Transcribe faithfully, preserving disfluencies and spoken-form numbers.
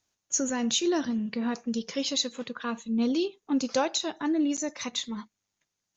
Zu seinen Schülerinnen gehörten die griechische Fotografin Nelly und die deutsche Anneliese Kretschmer.